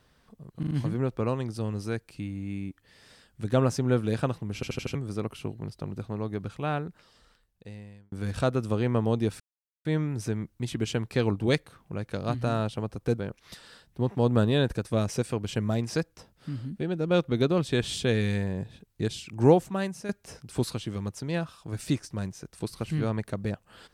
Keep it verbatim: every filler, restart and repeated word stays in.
חייבים להיות בלרנינג זון הזה, כי... וגם לשים לב לאיך אנחנו משתמשים, וזה לא קשור סתם לטכנולוגיה בכלל. ואחד הדברים המאוד יפים, זה מישהי בשם קרול דווק, אולי קראת, שמעת תד בהם. דמות מאוד מעניינת, כתבה ספר בשם מיינדסט, והיא מדברת בגדול שיש יש growth mindset, דפוס חשיבה מצמיח, ו-fixed mindset, דפוס חשיבה מקבע.